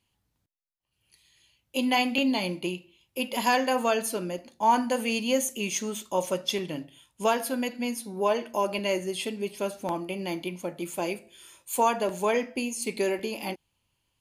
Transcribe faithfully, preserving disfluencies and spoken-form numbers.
In nineteen ninety, it held a World Summit on the various issues of a children. World Summit means World Organization which was formed in nineteen forty-five for the world peace, security and